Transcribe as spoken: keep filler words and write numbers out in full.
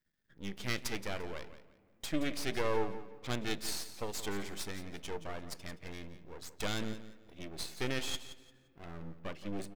You can't take that away. Two weeks ago, pundits, pollsters were saying that Joe Biden's campaign was done, that he was finished, um, but he was